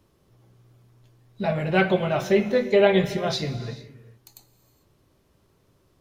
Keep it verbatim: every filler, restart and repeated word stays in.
La verdad como el aceite quedan encima siempre.